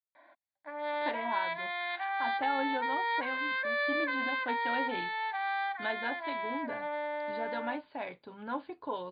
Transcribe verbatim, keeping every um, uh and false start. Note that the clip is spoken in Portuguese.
Super errado. Até hoje eu não sei em que medida foi que eu errei. Mas a segunda já deu mais certo. Não ficou